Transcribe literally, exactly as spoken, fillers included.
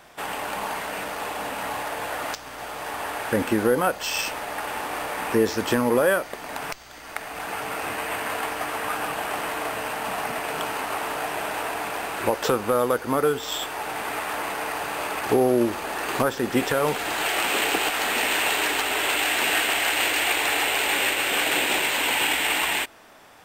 Thank you very much. There's the general layout. Lots of uh, locomotives, all nicely detailed.